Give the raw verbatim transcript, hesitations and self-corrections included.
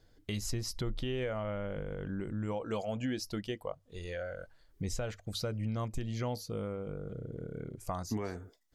et c'est stocké, euh, le, le, le rendu est stocké, quoi. Et, euh, mais ça, je trouve ça d'une intelligence, enfin, euh, ouais.